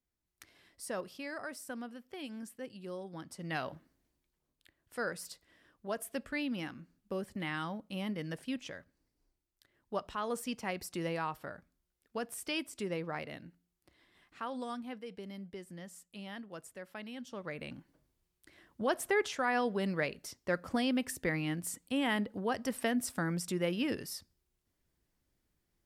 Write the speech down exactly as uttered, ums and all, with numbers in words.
So here are some of the things that you'll want to know. First, what's the premium, both now and in the future? What policy types do they offer? What states do they write in? How long have they been in business, and what's their financial rating? What's their trial win rate, their claim experience, and what defense firms do they use?